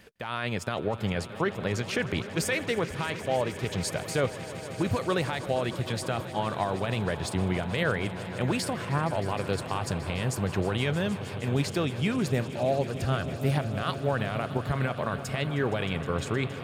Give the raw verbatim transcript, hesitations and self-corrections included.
dying, it's not working as frequently as it should be. The same thing with high quality kitchen stuff. So we put really high quality kitchen stuff on our wedding registry when we got married, and we still have a lot of those pots and pans, the majority of them, and we still use them all the time. They have not worn out. We're coming up on our ten year wedding anniversary.